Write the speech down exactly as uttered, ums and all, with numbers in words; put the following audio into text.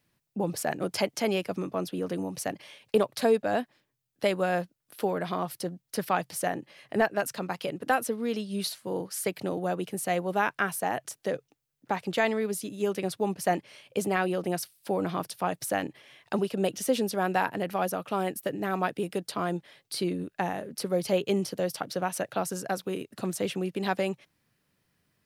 one percent, or ten-year government bonds were yielding one percent. In October, they were four and a half to, to five percent. And that, that's come back in. But that's a really useful signal where we can say, well, that asset that back in January was yielding us one percent is now yielding us four and a half to five percent. And we can make decisions around that and advise our clients that now might be a good time to uh, to rotate into those types of asset classes, as we the conversation we've been having.